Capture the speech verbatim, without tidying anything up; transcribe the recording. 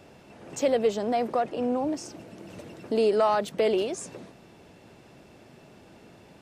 television, they've got enormously large bellies.